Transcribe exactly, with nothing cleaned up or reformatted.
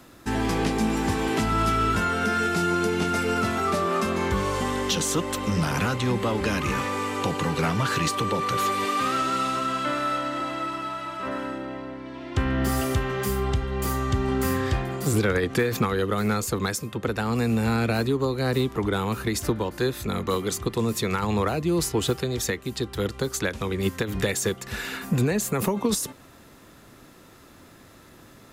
Часът на Радио България по програма Христо Ботев. Здравейте в новия брой на съвместното предаване на Радио България и програма Христо Ботев на Българското национално радио. Слушате ни всеки четвъртък след новините в десет. Днес на фокус